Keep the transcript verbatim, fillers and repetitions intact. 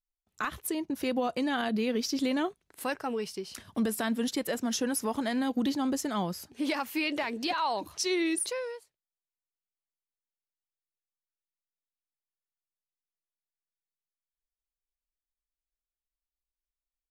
achtzehnten Februar in der A R D, richtig, Lena? Vollkommen richtig. Und bis dahin wünsche ich dir jetzt erstmal ein schönes Wochenende. Ruh dich noch ein bisschen aus. Ja, vielen Dank. Dir auch. Tschüss. Tschüss.